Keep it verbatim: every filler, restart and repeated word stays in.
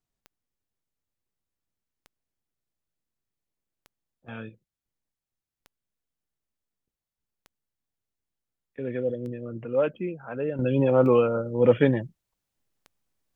يعني كده كده لامين يامال دلوقتي حاليا، لامين يامال و- ورافينيا.